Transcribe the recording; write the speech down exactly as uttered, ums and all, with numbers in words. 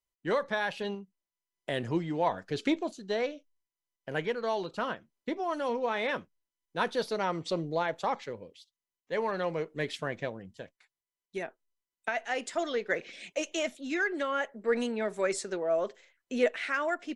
your passion, and who you are. Because people today, and I get it all the time, people want to know who I am, not just that I'm some live talk show host. They want to know what makes Frank Hellering tick. Yeah, I, I totally agree. If you're not bringing your voice to the world, you know, how are people